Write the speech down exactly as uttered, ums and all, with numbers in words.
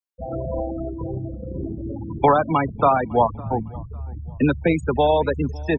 Or at my side walk hope, in the face of all that insists